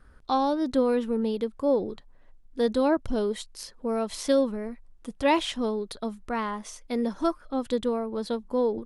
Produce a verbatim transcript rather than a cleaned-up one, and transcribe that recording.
All the doors were made of gold. The doorposts were of silver, the thresholds of brass, and the hook of the door was of gold.